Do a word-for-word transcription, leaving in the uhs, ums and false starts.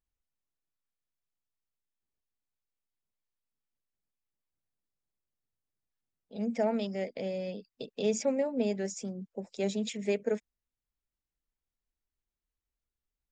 Então, amiga, é, esse é o meu medo, assim, porque a gente vê